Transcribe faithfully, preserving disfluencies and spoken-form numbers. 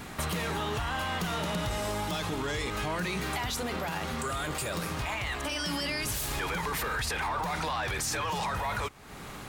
Michael Ray, Hardy, Ashley McBride, Brian Kelly, and Haley Witters. November first at Hard Rock Live at Seminole Hard Rock Hotel.